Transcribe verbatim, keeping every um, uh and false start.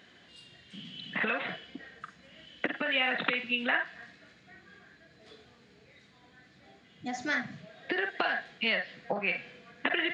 Hello, Tirupati யாராச்சும் போயிருக்கீங்களா? Yes ma'am. Tirupati, S, okay.